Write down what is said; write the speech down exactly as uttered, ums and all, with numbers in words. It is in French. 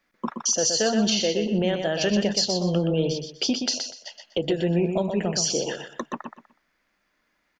Sa sœur Michelle, mère d'un jeune garçon nommé Pete, est devenue ambulancière.